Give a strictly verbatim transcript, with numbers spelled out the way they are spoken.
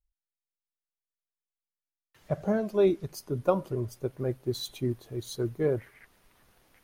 Apparently it's the dumplings that make this stew taste so good.